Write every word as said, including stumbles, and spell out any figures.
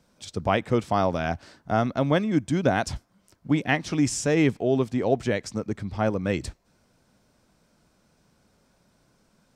just a bytecode file there. Um, and when you do that, we actually save all of the objects that the compiler made.